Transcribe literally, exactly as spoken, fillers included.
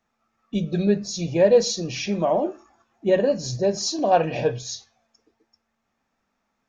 Iddem-d si gar-asen Cimɛun, yerra-d sdat-sen ɣer lḥebs.